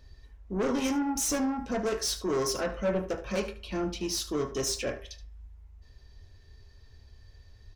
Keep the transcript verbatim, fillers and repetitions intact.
Williamson Public Schools are part of the Pike County School District.